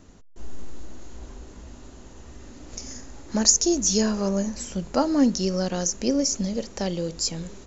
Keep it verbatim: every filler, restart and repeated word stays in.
морские дьяволы судьба могила разбилась на вертолете